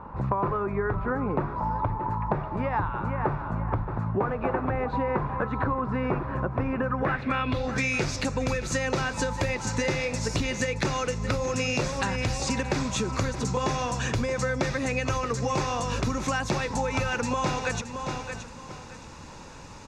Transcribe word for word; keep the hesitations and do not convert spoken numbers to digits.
Follow your dreams. Yeah, yeah. Wanna get a mansion, a jacuzzi, a theater to watch my movies, couple whips and lots of fancy things. The kids, they call it Goonies. I see the future, crystal ball, mirror, mirror hanging on the wall. Who the fly white boy of the mall? Got your mall, got your